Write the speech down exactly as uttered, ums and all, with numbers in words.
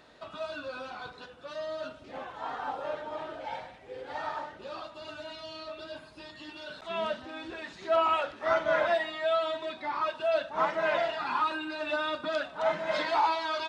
ايامك عدد حل الابد شعار